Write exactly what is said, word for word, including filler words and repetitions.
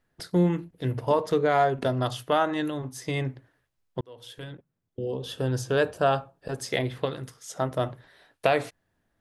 tun, in Portugal, dann nach Spanien umziehen und auch schön, so schönes Wetter. Hört sich eigentlich voll interessant an. Darf ich